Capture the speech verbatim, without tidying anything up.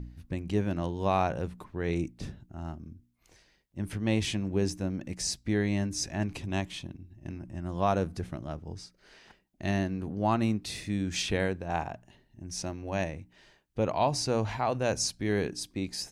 I've been given a lot of great um, information, wisdom, experience, and connection in, in a lot of different levels, and wanting to share that in some way, but also how that Spirit speaks